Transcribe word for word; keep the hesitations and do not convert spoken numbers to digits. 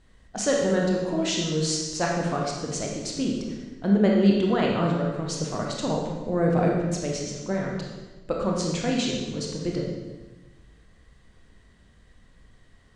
A certain amount of caution was sacrificed for the sake of speed, and the men leaped away either across the forest top or over open spaces of ground, but concentration was forbidden.